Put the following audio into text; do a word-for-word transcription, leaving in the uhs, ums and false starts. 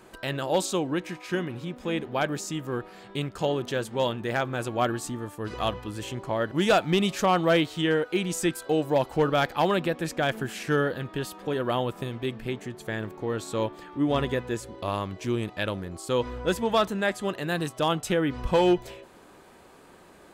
And also Richard Sherman, he played wide receiver in college as well, and they have him as a wide receiver for the out of position card. We got Minitron right here, eighty-six overall quarterback. I want to get this guy for sure and just play around with him. Big Patriots fan, of course, so we want to get this um, Julian Edelman. So let's move on to the next one, and that is Dontari Poe.